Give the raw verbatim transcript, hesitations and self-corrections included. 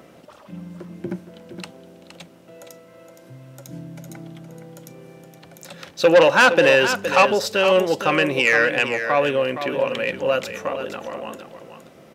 So what will happen so is happen cobblestone, is cobblestone will come in here, and we're probably going to automate. Well, that's probably not what I want.